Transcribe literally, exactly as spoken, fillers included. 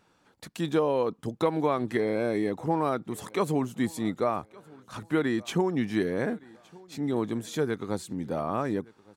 특히 저 독감과 함께 예, 코로나도 섞여서 올 수도 있으니까 각별히 체온 유지에 신경을 좀 쓰셔야 될 것 같습니다. 예,